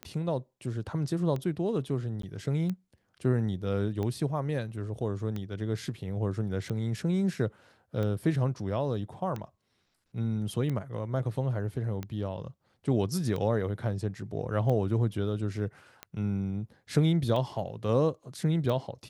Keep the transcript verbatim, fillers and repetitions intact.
听到就是他们接触到最多的就是你的声音，就是你的游戏画面，就是或者说你的这个视频，或者说你的声音，声音是呃非常主要的一块嘛。嗯，所以买个麦克风还是非常有必要的。就我自己偶尔也会看一些直播，然后我就会觉得就是嗯声音比较好的声音比较好听